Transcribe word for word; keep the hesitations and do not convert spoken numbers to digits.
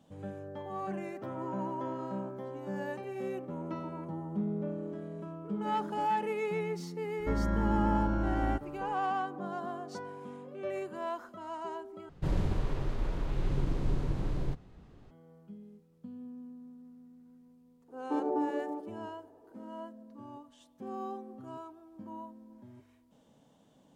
χωρί του Βιερίνου να χαρίσεις τα παιδιά μας λίγα χάδια. Τα παιδιά κάτω στον κάμπο